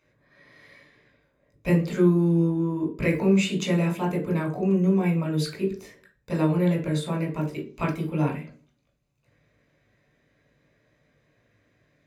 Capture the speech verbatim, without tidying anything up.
Pentru precum și cele aflate până acum numai în manuscript pe la unele persoane particulare.